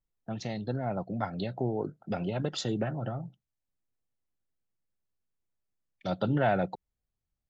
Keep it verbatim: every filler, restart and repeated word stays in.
Đan sen tính ra là cũng bằng giá cô bằng giá Pepsi bán ở đó, là tính ra là